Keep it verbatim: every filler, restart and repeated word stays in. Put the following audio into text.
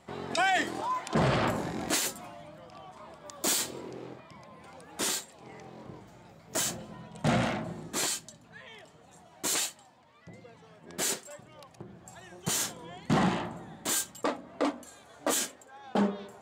Play!